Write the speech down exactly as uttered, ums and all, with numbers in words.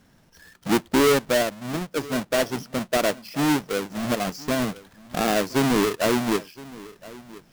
de ter uh, muitas vantagens comparativas em relação às, à energia